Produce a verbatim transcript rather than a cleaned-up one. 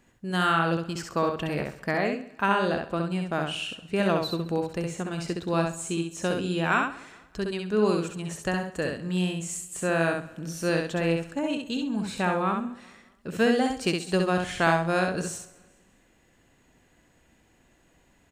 na lotnisko J F K, ale ponieważ wiele osób było w tej samej sytuacji co i ja, to nie było już niestety miejsc z J F K i musiałam wylecieć do Warszawy z